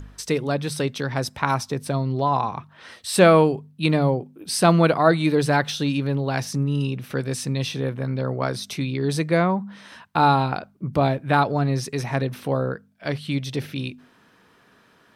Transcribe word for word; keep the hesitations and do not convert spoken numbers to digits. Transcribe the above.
state legislature has passed its own law. So, you know, some would argue there's actually even less need for this initiative than there was two years ago. Uh, but that one is is headed for a huge defeat.